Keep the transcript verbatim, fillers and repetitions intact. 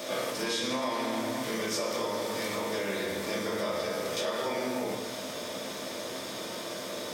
Deci nu am învățat-o din copilărie, din păcate. Și acum